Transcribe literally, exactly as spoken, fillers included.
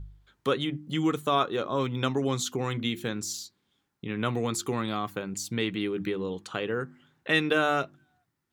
But you you would have thought, oh, number one scoring defense, you know, number one scoring offense, maybe it would be a little tighter. And uh,